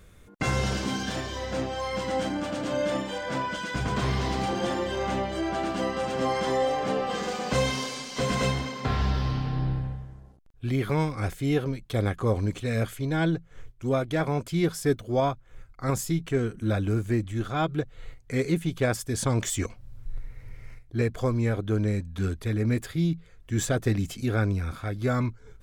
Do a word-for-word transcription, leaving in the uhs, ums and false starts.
L'Iran affirme qu'un accord nucléaire final doit garantir ses droits ainsi que la levée durable et efficace des sanctions. Les premières données de télémétrie du satellite iranien Hayam